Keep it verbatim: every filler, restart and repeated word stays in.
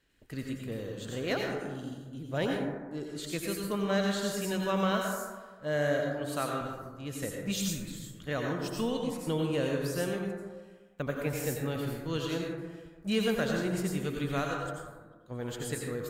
critica Israel e, e bem, esqueceu-se de condenar a chacina do Hamas uh, no sábado, dia sete. Disto isso, Israel não gostou, disse que não ia ao Summit, também quem se sente não é feito boa gente, e a vantagem da iniciativa privada, convém não esquecer que o Web